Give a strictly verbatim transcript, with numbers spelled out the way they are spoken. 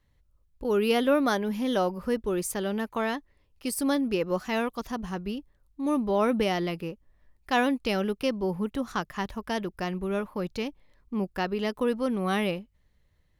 পৰিয়ালৰ মানুহে লগ হৈ পৰিচালনা কৰা কিছুমান ব্যৱসায়ৰ কথা ভাবি মোৰ বৰ বেয়া লাগে কাৰণ তেওঁলোকে বহুতো শাখা থকা দোকানবোৰৰ সৈতে মোকাবিলা কৰিব নোৱাৰে।